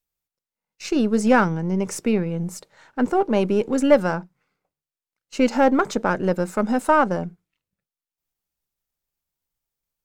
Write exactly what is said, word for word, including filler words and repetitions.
She was young and inexperienced, and thought maybe it was liver. She had heard much about liver from her father.